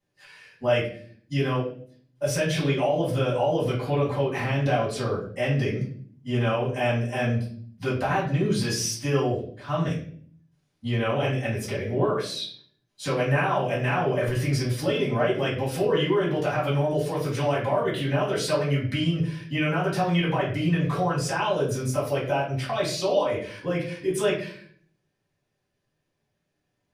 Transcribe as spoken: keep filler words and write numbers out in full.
Like, you know, essentially all of the all of the quote unquote handouts are ending, you know, and and the bad news is still coming, you know, and, and it's getting worse. So, and now, and now everything's inflating, right? Like before you were able to have a normal fourth of July barbecue. Now they're selling you bean, you know, now they're telling you to buy bean and corn salads and stuff like that and try soy. Like, it's like,